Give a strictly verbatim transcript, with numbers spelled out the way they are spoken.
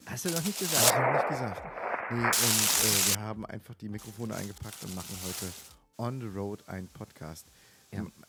Hast du noch nicht gesagt? Hast du noch nicht gesagt. Nee, und äh, wir haben einfach die Mikrofone eingepackt und machen heute on the road einen Podcast. Ja.